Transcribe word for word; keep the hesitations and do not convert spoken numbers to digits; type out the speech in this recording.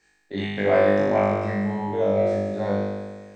y te vaya a tomar tiempo graduarse, tú sabes.